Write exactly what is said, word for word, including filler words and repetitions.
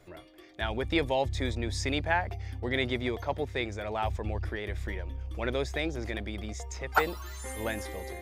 room. Now with the Evolve two's new Cine Pack, we're gonna give you a couple things that allow for more creative freedom. One of those things is gonna be these Tiffen lens filters.